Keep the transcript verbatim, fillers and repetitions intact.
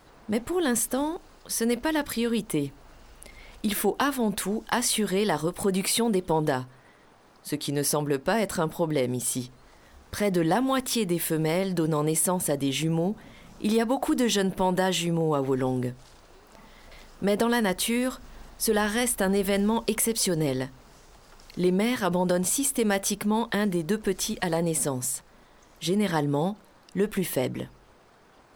Mais pour l'instant, ce n'est pas la priorité. Il faut avant tout assurer la reproduction des pandas, ce qui ne semble pas être un problème ici. Près de la moitié des femelles donnant naissance à des jumeaux, il y a beaucoup de jeunes pandas jumeaux à Wolong. Mais dans la nature, cela reste un événement exceptionnel. Les mères abandonnent systématiquement un des deux petits à la naissance, généralement le plus faible.